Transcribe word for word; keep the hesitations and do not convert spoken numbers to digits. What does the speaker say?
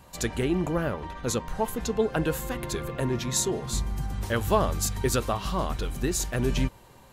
to gain ground as a profitable and effective energy source. Ervans is at the heart of this energy